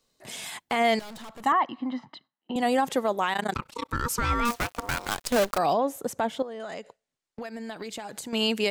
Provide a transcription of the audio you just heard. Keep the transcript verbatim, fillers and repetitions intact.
And on top of that, you can just, you know, you don't have to rely on other people. So I always recommend that to girls, especially like women that reach out to me via